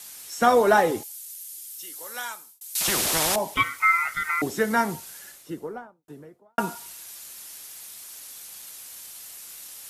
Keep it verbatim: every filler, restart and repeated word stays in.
Sau này chỉ có làm, chỉ có đủ siêng năng, chỉ có làm thì mới quan.